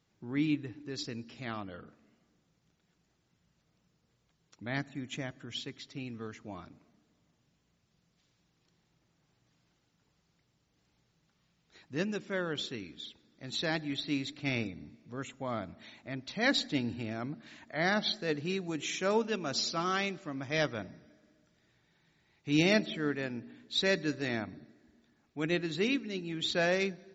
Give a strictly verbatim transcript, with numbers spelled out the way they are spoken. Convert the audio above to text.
read this encounter. Matthew chapter sixteen, verse one. Then the Pharisees and Sadducees came, verse one, and testing him, asked that he would show them a sign from heaven. He answered and said to them, when it is evening, you say,